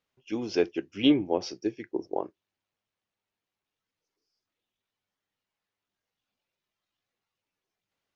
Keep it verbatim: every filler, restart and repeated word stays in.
You that your dream was a difficult one.